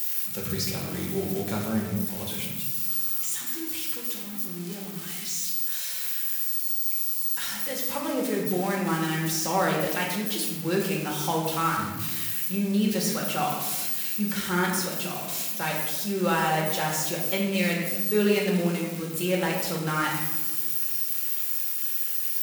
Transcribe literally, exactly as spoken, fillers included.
the press gallery or, or covering politicians? Something people don't realise. It's probably a very boring one, and I'm sorry, but like you're just working the whole time. You never switch off. You can't switch off. Like you are just, you're in there early in the morning, you're there late till night.